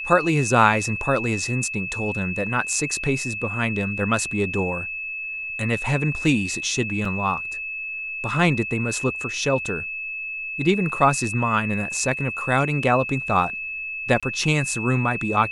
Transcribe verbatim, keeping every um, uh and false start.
Partly his eyes and partly his instinct told him that not six paces behind him there must be a door, and if heaven please it should be unlocked. Behind it they must look for shelter. It even crossed his mind in that second of crowding, galloping thought that perchance the room might be occupied